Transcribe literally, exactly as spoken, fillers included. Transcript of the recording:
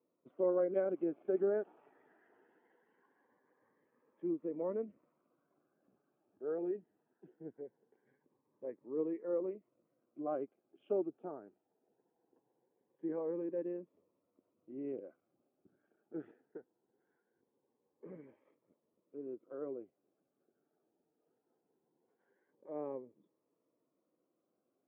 the store right now to get cigarettes. Tuesday morning. Early. Like really early. Like, show the time. See how early that is? Yeah. It is early. Um,